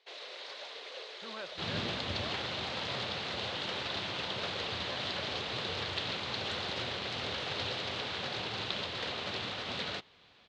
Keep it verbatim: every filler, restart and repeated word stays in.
Who has the